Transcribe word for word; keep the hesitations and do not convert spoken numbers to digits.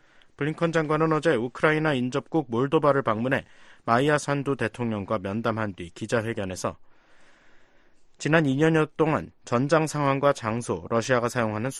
블링컨 장관은 어제 우크라이나 인접국 몰도바를 방문해 마이야 산두 대통령과 면담한 뒤 기자회견에서 지난 이 년여 동안 전장 상황과 장소, 러시아가 사용하는